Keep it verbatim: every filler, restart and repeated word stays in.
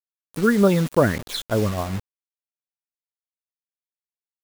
Three million francs, I went on.